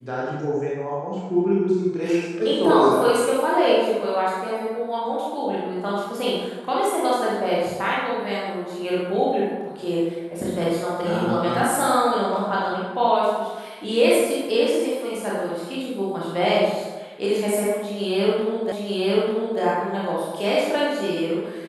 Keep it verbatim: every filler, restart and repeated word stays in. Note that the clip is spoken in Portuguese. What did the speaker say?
Idade envolvendo órgãos públicos, empresas e pessoas, Então, né. foi isso que eu falei, tipo, eu acho que tem a ver com órgãos públicos. Então, tipo assim, como esse negócio das bets tá envolvendo dinheiro público, porque essas bets não têm Ah. regulamentação e não estão pagando impostos, e esse esses influenciadores que divulgam as bets, eles recebem um dinheiro do lugar dinheiro do lugar do negócio que é estrangeiro